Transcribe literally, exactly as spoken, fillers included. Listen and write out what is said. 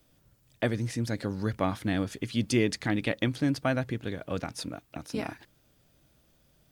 everything seems like a rip-off now. If if you did kind of get influenced by that, people go, oh, that's from that, that's from yeah. that.